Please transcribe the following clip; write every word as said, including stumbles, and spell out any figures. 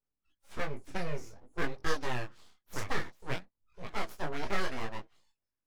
from things from other stuff. Right? That's the reality of it.